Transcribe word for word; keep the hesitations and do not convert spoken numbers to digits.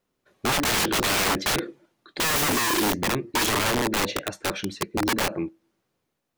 Мы также поздравляем тех, кто уже был избран, и желаем удачи оставшимся кандидатам.